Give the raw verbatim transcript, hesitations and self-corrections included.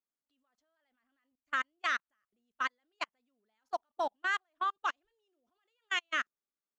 มีวอเชอร์อะไรมาทั้งนั้นฉันอยากจะรีฟันและไม่อยากจะอยู่แล้วสกปรกมากเลยห้องปล่อยให้มันมีหนูเข้ามาได้ยังไงอะ